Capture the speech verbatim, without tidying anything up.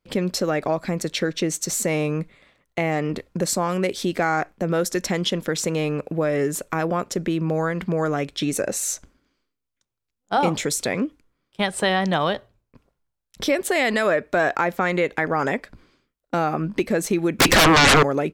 him to like all kinds of churches to sing. And the song that he got the most attention for singing was I Want to Be More and More Like Jesus. Oh. Interesting. Can't say I know it. Can't say I know it, but I find it ironic um, because he would become more and more like